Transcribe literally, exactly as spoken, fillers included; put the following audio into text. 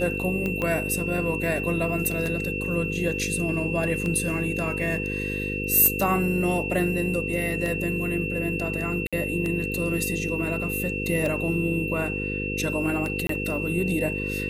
E comunque sapevo che con l'avanzare della tecnologia ci sono varie funzionalità che stanno prendendo piede e vengono implementate anche in elettrodomestici come la caffettiera, comunque, cioè come la macchinetta, voglio dire.